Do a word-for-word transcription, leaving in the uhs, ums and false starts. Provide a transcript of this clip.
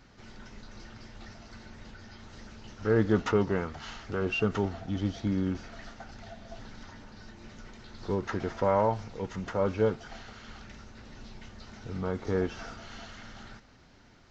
Very good program. Very simple, easy to use. Go to the file, open project. In my case,